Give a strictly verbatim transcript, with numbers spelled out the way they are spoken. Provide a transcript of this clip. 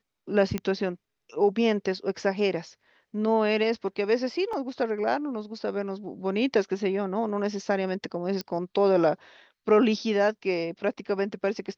la situación, o mientes o exageras. No eres, porque a veces sí nos gusta arreglarnos, nos gusta vernos bu- bonitas, qué sé yo, ¿no? No necesariamente, como dices, con toda la prolijidad que prácticamente parece que